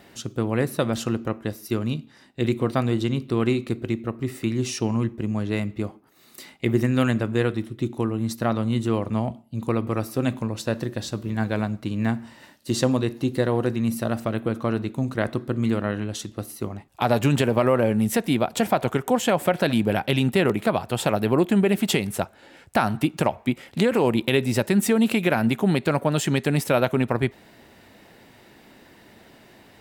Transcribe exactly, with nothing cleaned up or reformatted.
consapevolezza verso le proprie azioni e ricordando ai genitori che per i propri figli sono il primo esempio e vedendone davvero di tutti i colori in strada ogni giorno, in collaborazione con l'ostetrica Sabrina Galantin, ci siamo detti che era ora di iniziare a fare qualcosa di concreto per migliorare la situazione. Ad aggiungere valore all'iniziativa c'è il fatto che il corso è a offerta libera e l'intero ricavato sarà devoluto in beneficenza. Tanti, troppi, gli errori e le disattenzioni che i grandi commettono quando si mettono in strada con i propri